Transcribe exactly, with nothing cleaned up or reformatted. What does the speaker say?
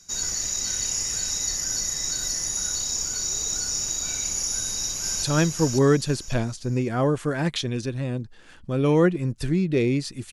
Time for words has passed, and the hour for action is at hand. My lord, in three days, if